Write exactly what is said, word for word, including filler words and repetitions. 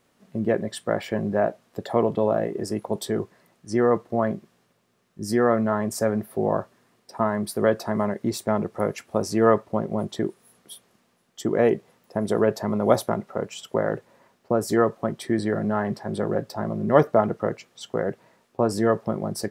and get an expression that the total delay is equal to zero point zero nine seven four times the red time on our eastbound approach plus zero point one two two eight times our red time on the westbound approach squared plus zero point two zero nine times our red time on the northbound approach squared plus zero point one six